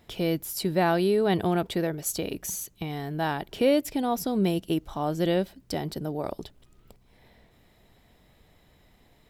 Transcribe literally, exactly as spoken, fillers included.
kids to value and own up to their mistakes, and that kids can also make a positive dent in the world.